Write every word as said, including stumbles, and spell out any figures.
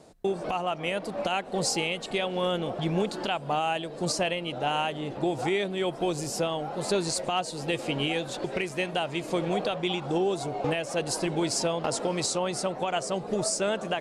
O parlamento está consciente que é um ano de muito trabalho, com serenidade, governo e oposição com seus espaços definidos. O presidente Davi foi muito habilidoso nessa distribuição. As comissões são o coração pulsante da